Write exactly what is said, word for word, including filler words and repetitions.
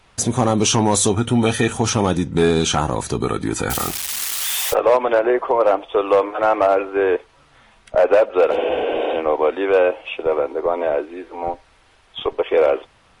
میکنم به شما. صبحتون بخیر، خوش آمدید به شهر آفتاب رادیو تهران. سلام علیکم و رحمت الله. منم عرض ادب دارم جناب عالی و شنوندگان عزیزمون. صبح بخیر. از